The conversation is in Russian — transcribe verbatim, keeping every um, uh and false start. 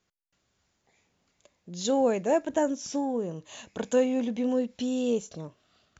джой давай потанцуем про твою любимую песню